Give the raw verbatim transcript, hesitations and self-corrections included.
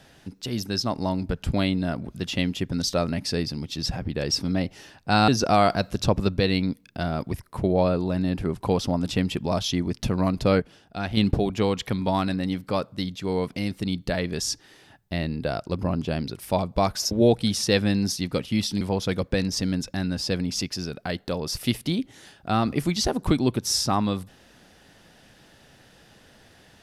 Geez, there's not long between uh, the championship and the start of the next season, which is happy days for me. Uh, are at the top of the betting uh, with Kawhi Leonard, who of course won the championship last year with Toronto. Uh, he and Paul George combined, and then you've got the duo of Anthony Davis and uh, LeBron James at five bucks. Milwaukee sevens. You've got Houston. You've also got Ben Simmons and the seventy-sixers at eight dollars fifty. Um, if we just have a quick look at some of